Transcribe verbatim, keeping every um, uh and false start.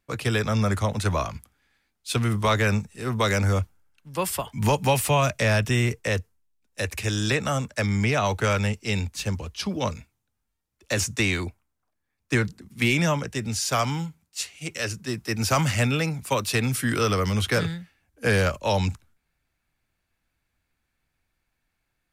kalenderen, når det kommer til varme. Så vil vi bare gerne, jeg vil bare gerne høre. Hvorfor? Hvor, hvorfor er det, at, at kalenderen er mere afgørende end temperaturen? Altså, det er jo... Det er jo vi er enige om, at det er den samme, altså, det, det er den samme handling for at tænde fyret, eller hvad man nu skal, mm. øh, om